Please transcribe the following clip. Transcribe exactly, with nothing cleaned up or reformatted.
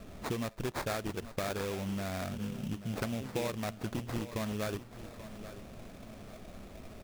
sono attrezzati per fare un, diciamo, un format P G con i vari